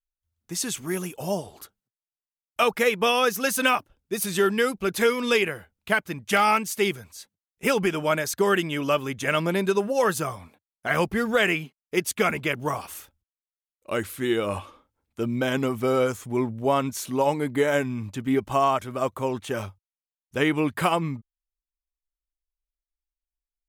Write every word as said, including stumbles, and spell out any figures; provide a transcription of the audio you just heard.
This is really old. Okay, boys, listen up. This is your new platoon leader, Captain John Stevens. He'll be the one escorting you lovely gentlemen into the war zone. I hope you're ready. It's gonna get rough. I fear the men of Earth will once long again to be a part of our culture. They will come